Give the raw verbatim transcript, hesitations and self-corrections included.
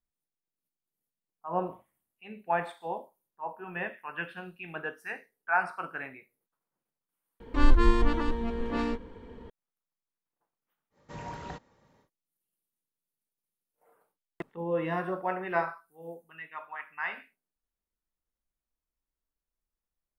अब हम इन पॉइंट्स को टॉप व्यू में प्रोजेक्शन की मदद से ट्रांसफर करेंगे। तो यहाँ जो पॉइंट मिला वो बनेगा पॉइंट नाइन,